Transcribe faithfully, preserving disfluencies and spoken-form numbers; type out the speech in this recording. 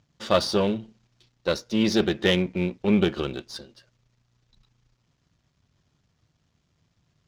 Auffassung, dass diese Bedenken unbegründet sind.